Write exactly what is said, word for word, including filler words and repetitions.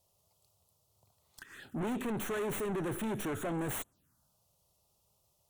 We can trace into the future from this